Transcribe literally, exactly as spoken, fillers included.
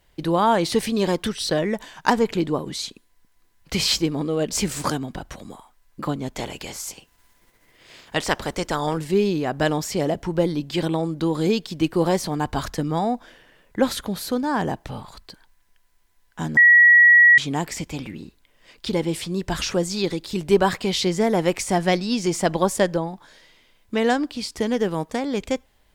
les doigts et se finirait toute seule avec les doigts aussi. Décidément, Noël, c'est vraiment pas pour moi, grogna-t-elle agacée. Elle s'apprêtait à enlever et à balancer à la poubelle les guirlandes dorées qui décoraient son appartement lorsqu'on sonna à la porte. Un imagina que c'était lui, qu'il avait fini par choisir et qu'il débarquait chez elle avec sa valise et sa brosse à dents. Mais l'homme qui se tenait devant elle était